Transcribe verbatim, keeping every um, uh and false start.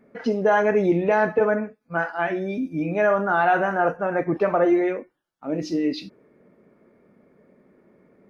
ചിന്താഗതി ഇല്ലാത്തവൻ ഈ ഇങ്ങനെ ഒന്ന് ആരാധന നടത്തുന്നവനെ കുറ്റം പറയുകയോ അവന് ശേഷി